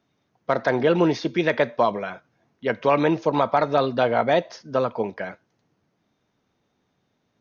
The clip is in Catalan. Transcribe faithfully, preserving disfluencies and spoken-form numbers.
Pertangué al municipi d'aquest poble, i actualment forma part del de Gavet de la Conca.